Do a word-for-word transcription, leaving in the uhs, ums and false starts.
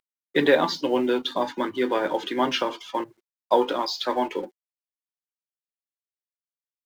In der ersten Runde traf man hierbei auf die Mannschaft von Aut'As Taranto.